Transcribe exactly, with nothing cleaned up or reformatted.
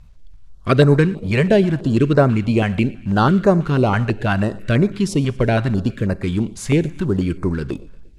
அதனுடன் இரண்டாயிரத்து இருபதாம் நிதியாண்டின் நான்காம் கால ஆண்டுக்கான தணிக்கை செய்யப்படாத நிதிக் கணக்கையும் சேர்த்து வெளியிட்டுள்ளது.